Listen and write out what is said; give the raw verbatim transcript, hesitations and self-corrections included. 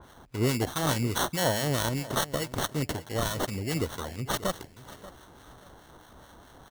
The room behind was small, and despite the splintered glass in the window frame, stuffy.